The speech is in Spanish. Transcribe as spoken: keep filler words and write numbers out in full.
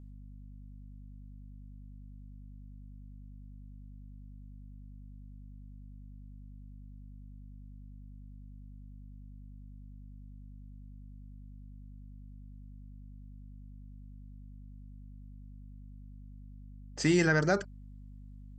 Sí, la verdad